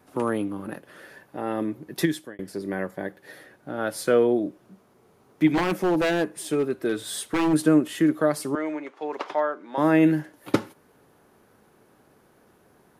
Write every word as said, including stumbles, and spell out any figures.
spring on it. Um, two springs, as a matter of fact. Uh, so be mindful of that so that the springs don't shoot across the room when you pull it apart. Mine